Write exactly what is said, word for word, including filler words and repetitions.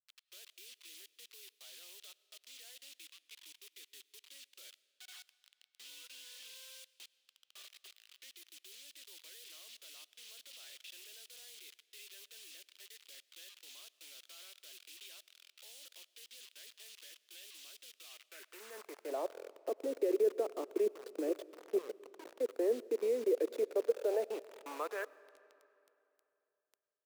पर एक लिमिट से कोई फायदा होगा? अपनी राय दें बीबीसी उर्दू के फेसबुक पेज पर। क्रिकेट की दुनिया के दो बड़े नाम कल आखिरी मर्तबा एक्शन में नजर आएंगे। Sri Lankan left handed batsman Kumar Sangakkara कल इंडिया और Australian right hand batsman Michael Clarke कल इंग्लैंड के खिलाफ अपने कैरियर का आखिरी मैच खेलेंगे। फैंस के लिए ये अच्छी खबर तो नहीं, मगर